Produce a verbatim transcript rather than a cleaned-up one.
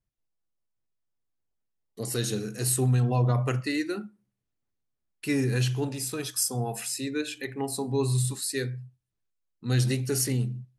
Ou seja, assumem logo à partida que as condições que são oferecidas é que não são boas o suficiente. Mas digo-te assim.